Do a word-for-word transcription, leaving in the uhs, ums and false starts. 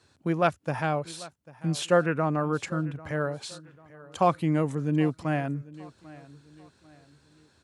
We left the house and started on our return to Paris, talking over the new plan.